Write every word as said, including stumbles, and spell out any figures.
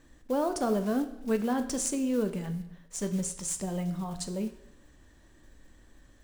"Well, Tulliver, we're glad to see you again," said Mister Stelling heartily.